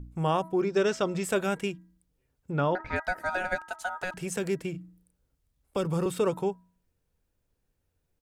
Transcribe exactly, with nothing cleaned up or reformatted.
मां पूरी तरह समुझी सघां थी। नओं खेत ॻोल्हण में त चिंता थी सघे थी, पर भरोसो रखो